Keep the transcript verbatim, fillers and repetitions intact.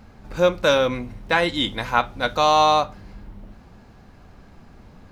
เพิ่มเติมได้อีกนะครับแล้วก็